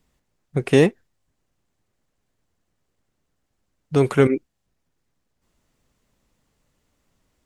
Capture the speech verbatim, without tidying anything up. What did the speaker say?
Ok. Donc le...